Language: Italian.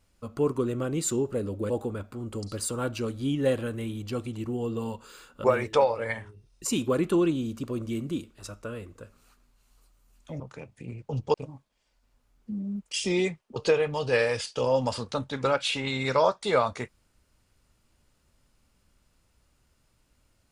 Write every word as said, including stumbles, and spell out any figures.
porgo le mani sopra e lo guardo come appunto un personaggio healer nei giochi di ruolo. Guaritore? Eh, sì, guaritori tipo in D and D, esattamente. Ho capito. Un po'. Mm, Sì, potere modesto, ma soltanto i bracci rotti o anche